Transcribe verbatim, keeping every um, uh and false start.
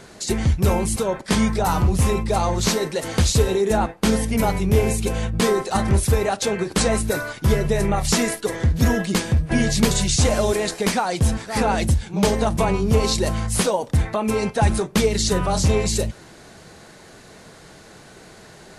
Non-stop klika, muzyka, osiedle, szczery rap plus klimaty miejskie, byt, atmosfera ciągłych przestępstw. Jeden ma wszystko, drugi bić musi się o resztkę. Hajc, hajc, moda w bani nieźle. Stop, pamiętaj co pierwsze, ważniejsze.